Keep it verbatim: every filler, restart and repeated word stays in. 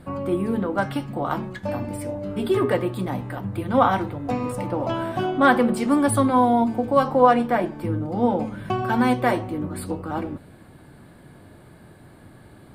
っていうのが結構あったんですよ。できるかできないかっていうのはあると思うんですけど、まあでも自分がそのここはこうありたいっていうのを叶えたいっていうのがすごくある。